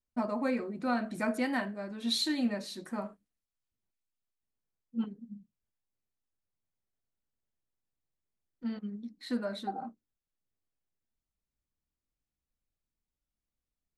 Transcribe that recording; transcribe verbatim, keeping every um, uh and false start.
都会有一段比较艰难的，就是适应的时刻。嗯嗯，是的，是的。